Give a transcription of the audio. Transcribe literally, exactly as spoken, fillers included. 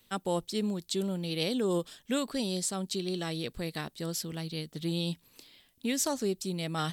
အပေါ်ပြစ်မှုကျူးလွန်နေတယ်လို့လူအခွင့်အရေးစောင့်ကြည့်လေ့လာရေးအဖွဲ့ကပြောဆိုလိုက်တဲ့သတင်းNew South Wales ပြည်နယ်မှာ